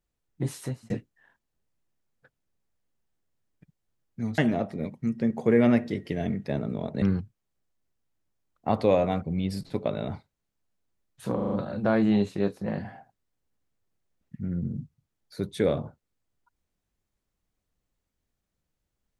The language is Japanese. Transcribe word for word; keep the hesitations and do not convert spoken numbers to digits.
メッセージ。でも、サインの後で本当にこれがなきゃいけないみたいなのはね。うん。あとはなんか水とかだな。そう、大事にするやつね。うん。そっちは。